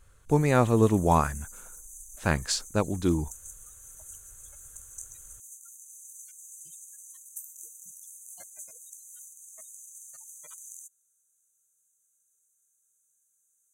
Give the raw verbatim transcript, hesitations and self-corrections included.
Pour me out a little wine. Thanks, that will do.